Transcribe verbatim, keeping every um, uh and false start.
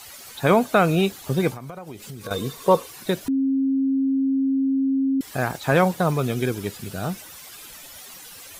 자유한국당이 거세게 반발하고 있습니다. 입법제 자, 자유한국당 한번 연결해 보겠습니다.